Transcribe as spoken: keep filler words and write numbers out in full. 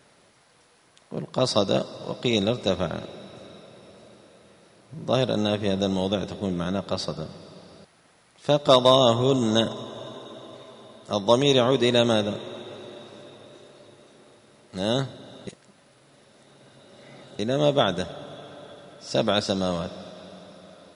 والقصد وقيل ارتفع. الظاهر أنها في هذا الموضع تكون معنى قصدا. فقضاهن، الضمير يعود إلى ماذا؟ ها؟ إلى ما بعده، سبع سماوات.